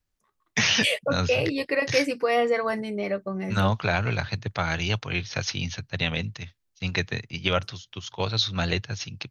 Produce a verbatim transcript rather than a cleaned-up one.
No Ok, sé. yo creo que sí puedes hacer buen dinero con eso. No, claro, la gente pagaría por irse así instantáneamente, sin que te y llevar tus, tus cosas, sus maletas, sin que